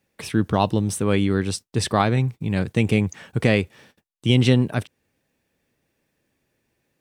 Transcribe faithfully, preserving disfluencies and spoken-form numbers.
through problems the way you were just describing, you know, thinking, okay, the engine, I've